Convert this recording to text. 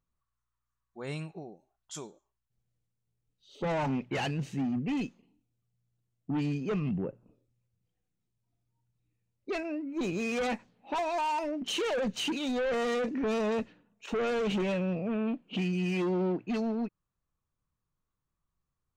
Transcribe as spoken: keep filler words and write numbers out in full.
为有主。上言是理，为应物。因以风切切个吹行悠悠。